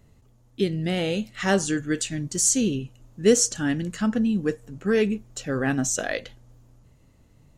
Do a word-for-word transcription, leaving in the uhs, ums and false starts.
In May, Hazard returned to sea, this time in company with the brig "Tyrannicide".